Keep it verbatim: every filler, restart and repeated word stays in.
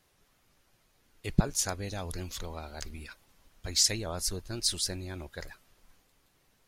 Epaltza bera horren froga garbia, paisaia batzuetan zuzenean okerra.